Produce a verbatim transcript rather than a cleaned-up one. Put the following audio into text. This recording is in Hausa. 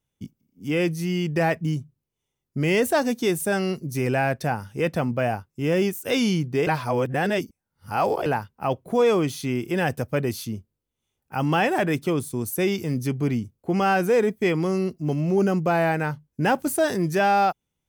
ya ji daɗi. Me yasa kake son jelata? Ya tambaya. Ya yi tsayi da Hawa dana hawala a koyaushe ina tafa da shi. Amma yana da kyau sosai in ji biri, kuma zai rufe min mummunan bayana. Na fi son in ja